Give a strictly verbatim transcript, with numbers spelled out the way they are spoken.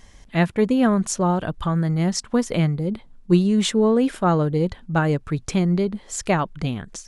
After the onslaught upon the nest was ended, we usually followed it by a pretended scalp dance.